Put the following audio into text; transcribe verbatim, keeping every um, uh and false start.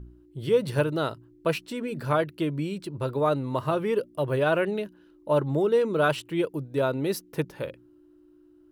ये झरना पश्चिमी घाट के बीच भगवान महावीर अभयारण्य और मोलेम राष्ट्रीय उद्यान में स्थित है।